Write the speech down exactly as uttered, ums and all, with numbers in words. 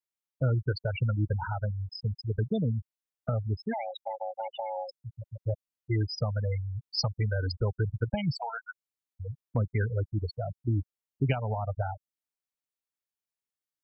uh, discussion that we've been having since the beginning of the series is summoning something that is built into the base order, like here, like we discussed. We we got a lot of that